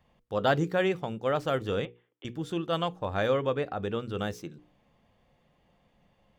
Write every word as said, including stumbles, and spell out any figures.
পদাধিকাৰী শংকৰাচাৰ্যই টিপু চুলতানক সহায়ৰ বাবে আবেদন জনাইছিল